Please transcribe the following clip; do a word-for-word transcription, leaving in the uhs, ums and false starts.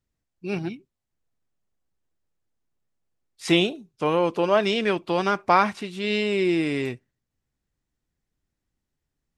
Uhum. Sim, tô, tô no anime, eu tô na parte de.